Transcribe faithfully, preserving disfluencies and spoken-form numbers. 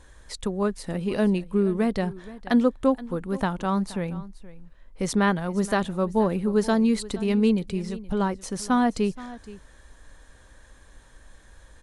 Towards her he only grew redder and looked awkward without answering. His manner was that of a boy who was unused to the amenities of polite society.